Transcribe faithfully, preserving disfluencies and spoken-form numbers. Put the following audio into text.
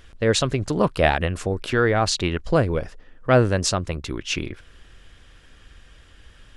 They are something to look at and for curiosity to play with, rather than something to achieve.